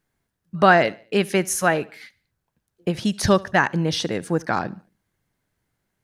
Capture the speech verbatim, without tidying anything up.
But if it's like if he took that initiative with God